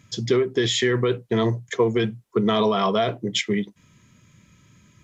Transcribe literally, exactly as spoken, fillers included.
to do it this year, but, you know, COVID would not allow that, which we